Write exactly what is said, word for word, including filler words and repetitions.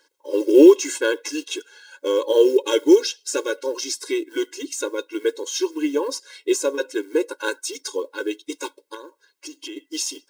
En gros, tu fais un clic euh, en haut à gauche, ça va t'enregistrer le clic, ça va te le mettre en surbrillance et ça va te le mettre un titre avec étape un, cliquez ici.